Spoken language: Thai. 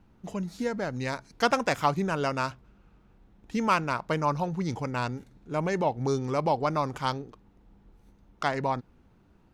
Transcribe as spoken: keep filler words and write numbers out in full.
คนเหี้ยแบบเนี้ยก็ตั้งแต่คราวที่นั้นแล้วนะที่มันอะไปนอนห้องผู้หญิงคนนั้นแล้วไม่บอกมึงแล้วบอกว่านอนค้างไกลบอล